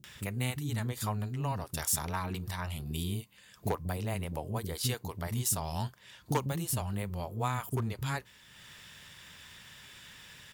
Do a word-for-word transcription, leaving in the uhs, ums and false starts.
กันแน่ที่ทำให้เขานั้นรอดออกจากศาลาริมทางแห่งนี้กฎใบแรกเนี่ยบอกว่าอย่าเชื่อกฎใบที่สองกฎใบที่สองเนี่ยบอกว่าคุณเนี่ยพลาด